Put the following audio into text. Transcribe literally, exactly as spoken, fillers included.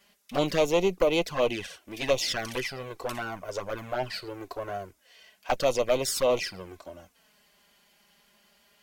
منتظرید برای تاریخ، میگید از شنبه شروع میکنم، از اول ماه شروع میکنم، حتی از اول سال شروع میکنم.